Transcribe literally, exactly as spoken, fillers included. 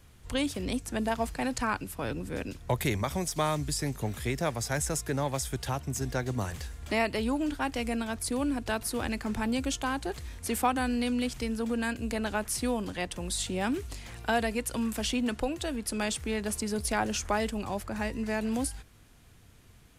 Gespräche nichts, wenn darauf keine Taten folgen würden. Okay, mach uns mal ein bisschen konkreter. Was heißt das genau? Was für Taten sind da gemeint? Naja, der Jugendrat der Generation hat dazu eine Kampagne gestartet. Sie fordern nämlich den sogenannten Generationen-Rettungsschirm. Äh, da geht es um verschiedene Punkte, wie zum Beispiel, dass die soziale Spaltung aufgehalten werden muss.